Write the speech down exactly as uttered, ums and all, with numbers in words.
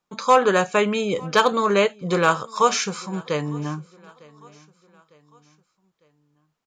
contrôle de la famille d'Arnolet de La Rochefontaine.